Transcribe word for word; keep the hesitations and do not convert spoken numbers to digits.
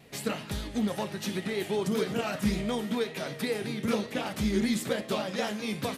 Una volta ci vedevo due prati, non due cantieri bloccati rispetto agli anni.